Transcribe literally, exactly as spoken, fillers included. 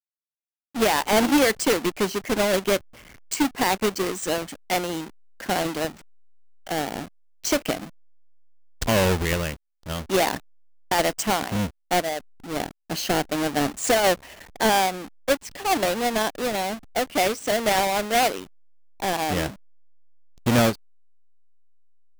Yeah, and here too, because you can only get two packages of any kind of uh, chicken. Oh, really? No. Yeah, at a time, mm. at a yeah a shopping event. So um, it's coming, and I, you know, okay, so now I'm ready. Um, yeah. You know,